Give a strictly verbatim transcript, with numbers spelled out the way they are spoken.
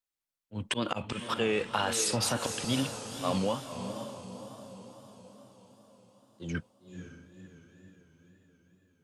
On tourne à peu près à cent cinquante mille par mois. Et du